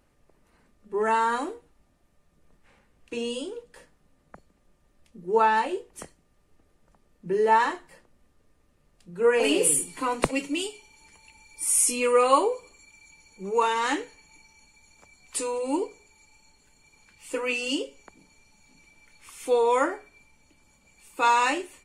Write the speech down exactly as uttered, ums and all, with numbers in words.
brown, pink, white, black, gray. Please count with me. Zero, one, two, three, four, five,